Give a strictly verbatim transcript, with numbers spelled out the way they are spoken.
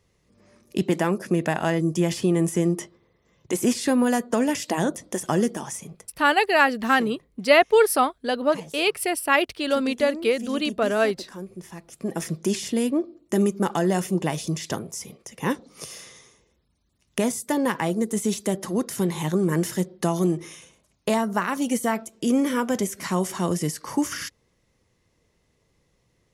Ich bedanke mich bei allen, die erschienen sind. Das ist schon mal ein toller Start, dass alle da sind. स्थानक राजधानी जयपुर सँ लगभग एक सौ साठ किलोमीटर के दूरी पर अछि। Die bekannten Fakten auf den Tisch legen, damit wir alle auf dem gleichen Stand sind. Okay? Gestern ereignete sich der Tod von Herrn Manfred Dorn. Er war, wie gesagt, Inhaber des Kaufhauses Kufstein.